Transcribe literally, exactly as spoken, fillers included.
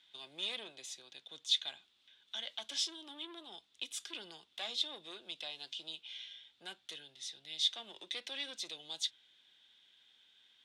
のが見えるんですよね、こっちから。あれ、私の飲み物いつ来るの、大丈夫みたいな気になってるんですよね。しかも受け取り口でお待ち